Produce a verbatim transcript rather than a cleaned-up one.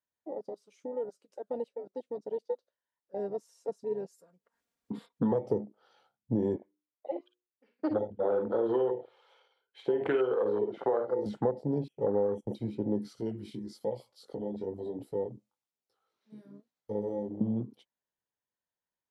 Also aus der Schule, das gibt's einfach nicht mehr, wird nicht mehr unterrichtet. Äh, was was wäre es dann? Mathe. Ne. Echt? Nein, nein. Also, ich denke also, ich mag an sich Mathe nicht, aber ist natürlich 'n extrem wichtiges Fach. Das kann man nicht einfach so entfernen. Ja. Ähm